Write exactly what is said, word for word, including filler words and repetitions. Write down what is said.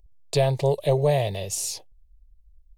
dental awareness,